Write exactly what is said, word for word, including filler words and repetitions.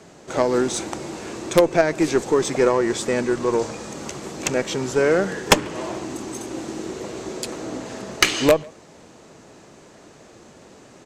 colors. Tow package, of course, you get all your standard little connections there. Love